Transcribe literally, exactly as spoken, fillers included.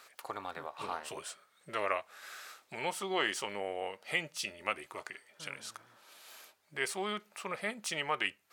これまでは、うんはい、そうです。だからものすごいその偏地にまで行くわけじゃないですか、うん、でそういうその偏地にまで行っ